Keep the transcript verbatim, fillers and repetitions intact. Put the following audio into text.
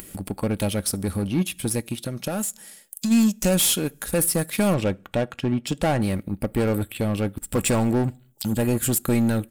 po korytarzach sobie chodzić przez jakiś tam czas. I też kwestia książek, tak, czyli czytanie papierowych książek w pociągu, tak jak wszystko inne,